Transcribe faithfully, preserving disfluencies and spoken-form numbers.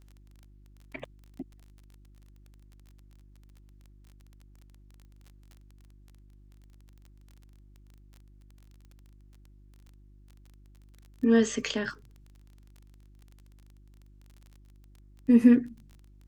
Ouais, c'est clair. Mmh mh.